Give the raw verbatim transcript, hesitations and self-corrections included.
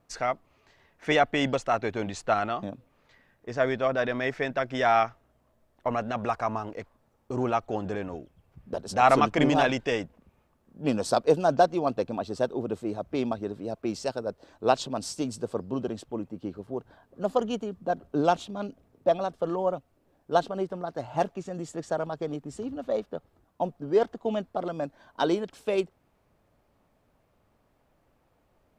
schap. V A P bestaat uit Hindustan. Ja. Is dat toch dat je mij vindt dat ja, omdat na blakkamang ik rula kondre nou. Daarom criminaliteit. Nee, no, sap. If not dat you want te als je zegt over de V H P, mag je de V H P zeggen dat Latsman steeds de verbroederingspolitiek heeft gevoerd. Nou vergeet je dat Latsman Pengel had verloren. Latsman heeft hem laten herkiezen in district Saramaka in negentien zevenenvijftig. Om weer te komen in het parlement. Alleen het feit